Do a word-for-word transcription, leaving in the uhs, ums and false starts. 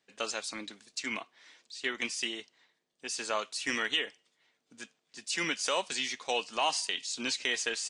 it does have something to do with the tumor. So here we can see this is our tumor here. The, the tumor itself is usually called last stage. So in this case, there's